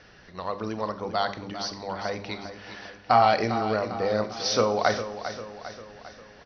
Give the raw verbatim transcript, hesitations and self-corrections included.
You know, I really want to go back and do some more hiking uh, in and around Banff. So I.